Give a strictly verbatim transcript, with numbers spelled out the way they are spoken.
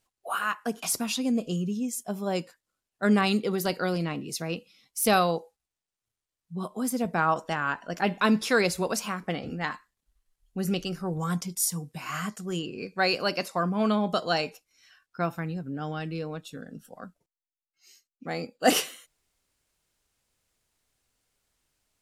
wow, like, especially in the eighties of like, or nine, it was like early nineties, right? So what was it about that? Like, I, I'm curious, what was happening that was making her want it so badly, right? Like, it's hormonal, but like, girlfriend, you have no idea what you're in for, right? Like,